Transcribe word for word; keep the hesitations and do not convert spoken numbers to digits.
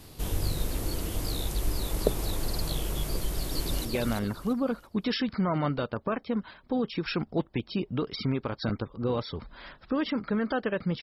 В региональных выборах утешительного мандата партиям, получившим от пяти до семи процентов голосов. Впрочем, комментаторы отмечают,